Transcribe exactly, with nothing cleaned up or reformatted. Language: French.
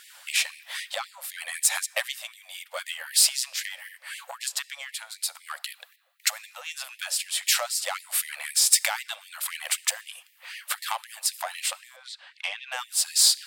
Yahoo Finance has everything you need, whether you're a seasoned trader or just dipping your toes into the market. Join the millions of investors who trust Yahoo Finance to guide them on their financial journey. For comprehensive financial news and analysis,